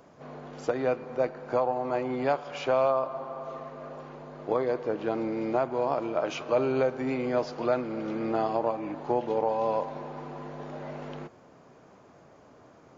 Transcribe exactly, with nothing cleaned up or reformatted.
سيذكر من يخشى ويتجنبها الأشقى الذي يصلى النار الكبرى